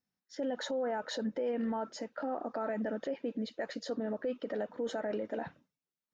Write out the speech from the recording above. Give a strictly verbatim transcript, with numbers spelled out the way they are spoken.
Selleks hooajaks on T M A C K aga arendanud rehvid, mis peaksid sobima kõikidele kruusarallidele.